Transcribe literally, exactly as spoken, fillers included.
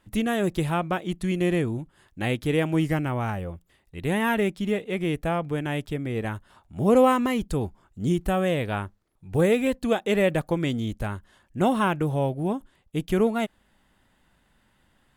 Ti nayo ĩkĩhamba itu-inĩ rĩu na ĩkĩrĩa mũigana wayo. Rĩrĩa yarĩkirie ĩgĩĩta mbwe na ĩkĩmĩĩra, mũrũ wa maitũ, nyita wega. Mbwe ĩgĩtua ĩrenda kũmĩnyita, no handũ hoguo ĩkĩrũga